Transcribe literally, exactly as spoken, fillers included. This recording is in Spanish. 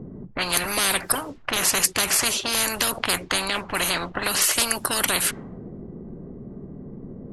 en el marco que se está exigiendo que tengan, por ejemplo, cinco referencias